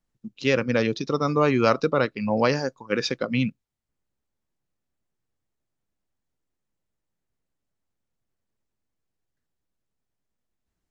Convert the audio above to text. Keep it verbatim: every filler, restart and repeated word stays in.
tú quieras. Mira, yo estoy tratando de ayudarte para que no vayas a escoger ese camino.